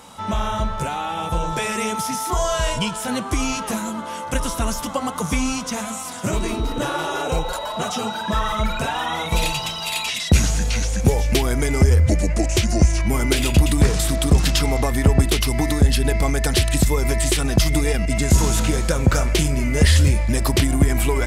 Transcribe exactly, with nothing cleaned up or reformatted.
Mám právo, beriem si svoje, nič sa nepýtam, preto stále stúpam ako víťaz. Robím nárok, na čo mám právo. Moje meno je poctivosť, moje meno buduje. Sú tu roky, čo ma baví robiť to, čo budujem. Že nepamätám všetky svoje veci, sa nečudujem. Idem svojsky aj tam, kam iní nešli. Nekopírujem flow,